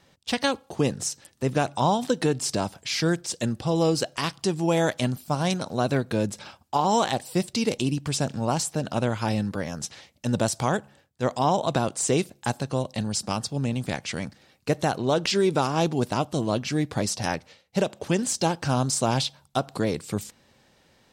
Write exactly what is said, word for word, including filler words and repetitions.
Check out Quince. They've got all the good stuff, shirts and polos, activewear, and fine leather goods, all at fifty to eighty percent less than other high-end brands. And the best part? They're all about safe, ethical, and responsible manufacturing. Get that luxury vibe without the luxury price tag. Hit up quince.com slash upgrade for...